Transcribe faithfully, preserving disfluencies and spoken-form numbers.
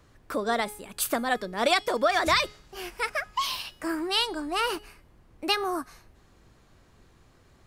小ガラスや貴様らと慣れ合った覚えはない。ごめんごめん。でも